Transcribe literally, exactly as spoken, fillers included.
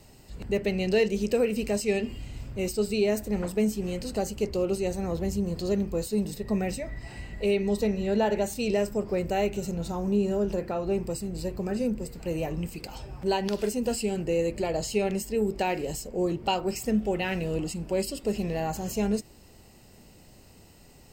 Dependiendo del dígito de verificación, estos días tenemos vencimientos, casi que todos los días tenemos vencimientos del impuesto de industria y comercio. Hemos tenido largas filas por cuenta de que se nos ha unido el recaudo de impuesto de industria y comercio e impuesto predial unificado. La no presentación de declaraciones tributarias o el pago extemporáneo de los impuestos pues generará sanciones.